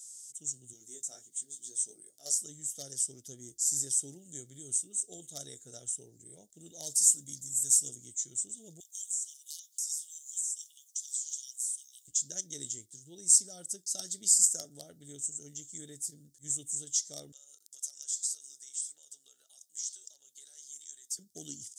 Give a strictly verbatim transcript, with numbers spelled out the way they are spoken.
otuz mudur diye takipçimiz bize soruyor. Aslında yüz tane soru tabii size sorulmuyor biliyorsunuz. on taneye kadar soruluyor. Bunun altısını bildiğinizde sınavı geçiyorsunuz ama bu içinden gelecektir. Dolayısıyla artık sadece bir sistem var biliyorsunuz. Önceki yönetim yüz otuza çıkarma, vatandaşlık sınavını değiştirme adımlarını atmıştı ama gelen yeni yönetim onu iptal